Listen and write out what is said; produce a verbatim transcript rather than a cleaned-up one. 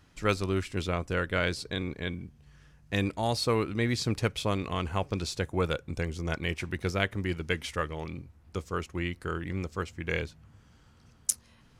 resolutioners out there, guys, and and and also maybe some tips on on helping to stick with it and things of that nature, because that can be the big struggle in the first week or even the first few days.